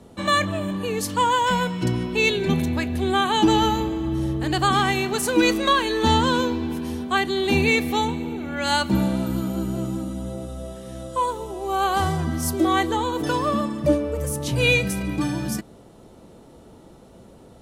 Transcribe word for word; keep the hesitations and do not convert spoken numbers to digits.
But in his hand he looked quite clever, and if I was with my love, I'd live forever. Oh, where is my love gone, with his cheeks